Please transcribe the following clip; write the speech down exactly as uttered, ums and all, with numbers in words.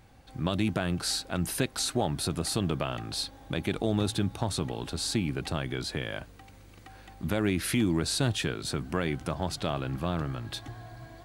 Muddy banks and thick swamps of the Sundarbans make it almost impossible to see the tigers here. Very few researchers have braved the hostile environment.